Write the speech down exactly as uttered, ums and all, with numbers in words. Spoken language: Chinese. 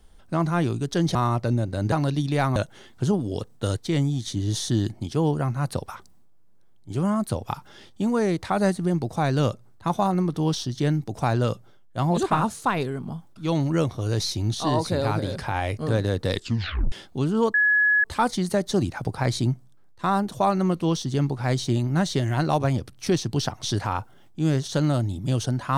让他有一个增强啊等等等这样的力量。可是我的建议其实是，你就让他走吧，你就让他走吧，因为他在这边不快乐，他花了那么多时间不快乐，然后他把他 fire 吗？用任何的形式请他离开。oh, okay, okay. 对对对，我是说，他其实在这里他不开心，他花了那么多时间不开心，那显然老板也确实不赏识他，因为生了你没有生他。